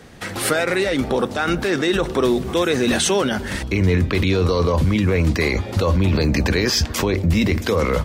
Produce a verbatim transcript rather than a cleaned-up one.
férrea importante de los productores de la zona. En el periodo dos mil veinte a dos mil veintitrés fue director